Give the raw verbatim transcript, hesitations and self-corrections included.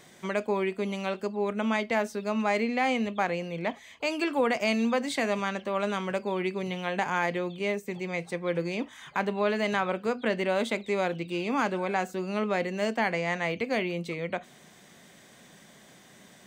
നമ്മുടെ കോഴിക്കുഞ്ഞുങ്ങൾക്ക് പൂർണ്ണമായിട്ട് അസുഖം വരില്ല എന്ന് പറയുന്നില്ല. എങ്കിൽ കൂടെ എൺപത് ശതമാനത്തോളം നമ്മുടെ കോഴിക്കുഞ്ഞുങ്ങളുടെ ആരോഗ്യസ്ഥിതി മെച്ചപ്പെടുകയും അതുപോലെ തന്നെ അവർക്ക് പ്രതിരോധ ശക്തി വർദ്ധിക്കുകയും അതുപോലെ അസുഖങ്ങൾ വരുന്നത് തടയാനായിട്ട് കഴിയുകയും ചെയ്യും കേട്ടോ.